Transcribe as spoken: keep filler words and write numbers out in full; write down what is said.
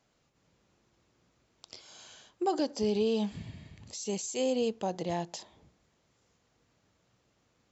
богатыри все серии подряд